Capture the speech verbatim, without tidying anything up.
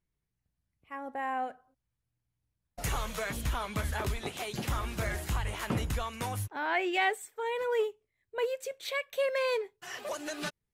How about Converse, Converse, I really hate Converse. Ah, yes, finally! My YouTube check came in!